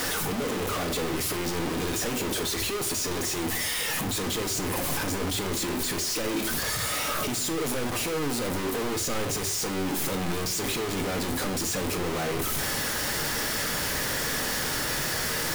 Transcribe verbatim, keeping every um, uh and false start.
we're not going to cryogenically freeze him, we're going to take him to a secure facility, so Jason has an opportunity to escape. He sort of then kills all the scientists and, and the security guards who come to take him away.